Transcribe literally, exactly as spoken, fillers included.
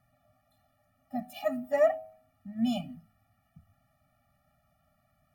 تتحذر من